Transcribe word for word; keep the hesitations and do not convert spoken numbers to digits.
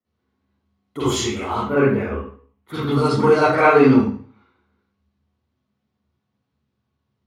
To si dělá prdel. Co to zas bude za kravinu?